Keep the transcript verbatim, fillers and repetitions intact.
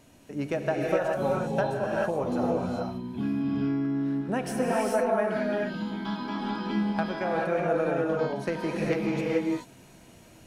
You get that first one, that's what the chords are. Next thing I would recommend, have a go at doing a little, see if you can get used